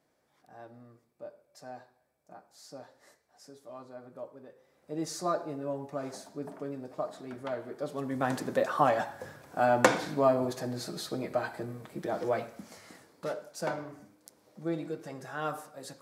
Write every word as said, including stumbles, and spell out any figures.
um, but uh, that's, uh, that's as far as I ever got with it. It is slightly in the wrong place with bringing the clutch lever over. It does want to be mounted a bit higher, um, which is why I always tend to sort of swing it back and keep it out of the way. But um, really good thing to have. It's a